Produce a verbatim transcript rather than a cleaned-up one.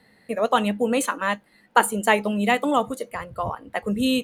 แต่ว่าตอนนี้ปูนไม่สามารถตัดสินใจตรงนี้ได้ต้องรอผู้จัดการก่อนแต่คุณพี่